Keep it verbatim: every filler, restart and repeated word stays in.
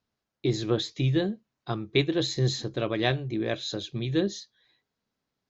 És bastida amb pedres sense treballar en diverses mides,